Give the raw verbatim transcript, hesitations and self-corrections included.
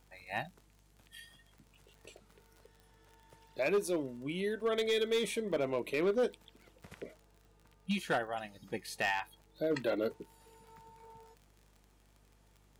Ayan. That is a weird running animation, but I'm okay with it. You try running with a big staff. I've done it.